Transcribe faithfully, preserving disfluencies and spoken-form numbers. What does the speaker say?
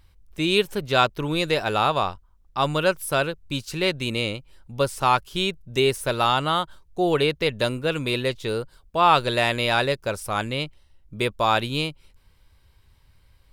तीर्थजात्तरुएं दे अलावा, अमृतसर पिछले दिनें बसाखी दे सलाना घोड़े ते डंगर मेले च भाग लैने आह्‌ले करसानें, बपारियें